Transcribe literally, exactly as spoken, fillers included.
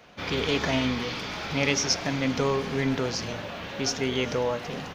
के एक आएंगे। मेरे सिस्टम में दो विंडोज़ है, इसलिए ये दो आते हैं।